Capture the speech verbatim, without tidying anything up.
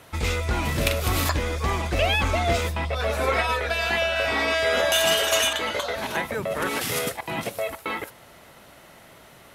I feel perfect.